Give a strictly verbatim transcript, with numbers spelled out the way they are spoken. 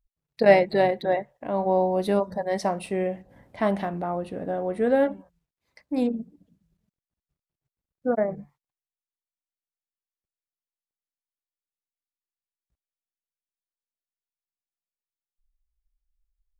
对对对，然后我我就可能想去看看吧。我觉得，我觉得你对